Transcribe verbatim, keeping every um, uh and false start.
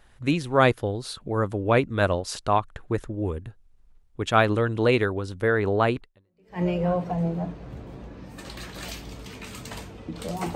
These rifles were of white metal stocked with wood, which I learned later was very light.